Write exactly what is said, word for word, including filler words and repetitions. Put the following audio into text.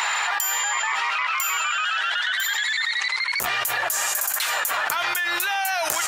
I'm in love with